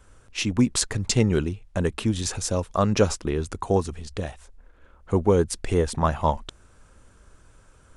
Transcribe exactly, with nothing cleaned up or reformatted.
She weeps continually and accuses herself unjustly as the cause of his death. Her words pierce my heart.